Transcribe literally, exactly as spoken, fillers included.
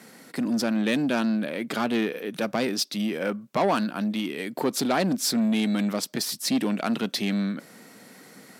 in unseren Ländern äh, gerade dabei ist, die äh, Bauern an die äh, kurze Leine zu nehmen, was Pestizide und andere Themen